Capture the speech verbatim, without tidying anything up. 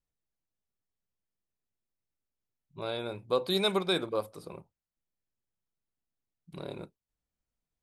Aynen. Batu yine buradaydı bu hafta sonu. Aynen.